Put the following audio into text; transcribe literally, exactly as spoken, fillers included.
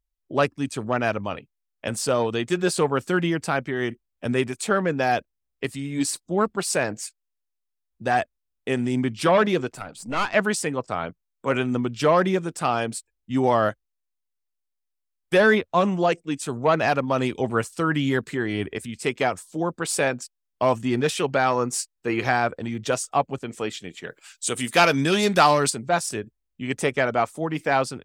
likely to run out of money. And so they did this over a thirty-year time period, and they determined that if you use four percent, that in the majority of the times, not every single time, but in the majority of the times, you are very unlikely to run out of money over a thirty-year period if you take out four percent of the initial balance that you have and you adjust up with inflation each year. So if you've got a million dollars invested, you could take out about forty thousand